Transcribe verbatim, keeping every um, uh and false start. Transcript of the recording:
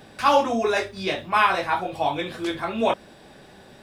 เข้าดูละเอียดมากเลยครับผมขอเงินคืนทั้งหมด